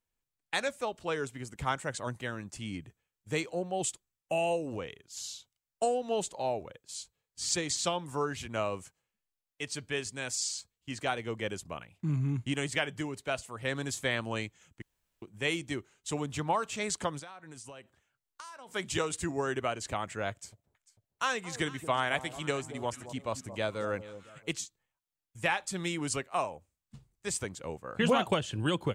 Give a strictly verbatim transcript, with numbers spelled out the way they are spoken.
N F L players, because the contracts aren't guaranteed, they almost always, almost always say some version of, it's a business, he's got to go get his money. Mm-hmm. You know, he's got to do what's best for him and his family. They do. So when Ja'Marr Chase comes out and is like, I don't think Joe's too worried about his contract. I think he's going to be fine. I think he knows that he wants to keep us together. And it's that to me was like, oh, this thing's over. Here's well, my question, real quick.